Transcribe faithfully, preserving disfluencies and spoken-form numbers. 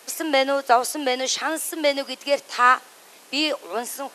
Сайн байна уу? Зовсон байна уу? Шансан байна уу гэдгээр та би унсан